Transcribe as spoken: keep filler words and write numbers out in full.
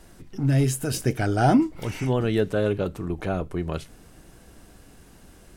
Να είσαστε καλά. Όχι μόνο για τα έργα του Λουκά που είμαστε